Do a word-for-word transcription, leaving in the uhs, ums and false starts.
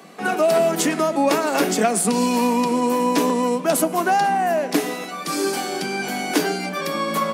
Na noite no boate azul, meu sou poder.